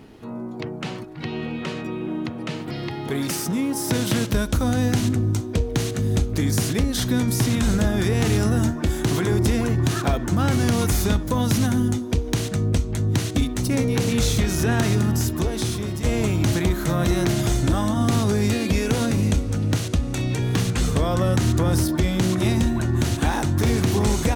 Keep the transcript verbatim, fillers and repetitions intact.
Приснится же такое, ты слишком сильно верила в людей. Обманываться поздно, и тени исчезают с площадей. Приходят новые герои, холод по спине от их пуга.